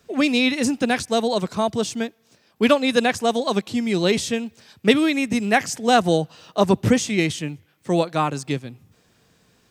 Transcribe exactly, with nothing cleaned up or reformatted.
we need isn't the next level of accomplishment. We don't need the next level of accumulation. Maybe we need the next level of appreciation for what God has given.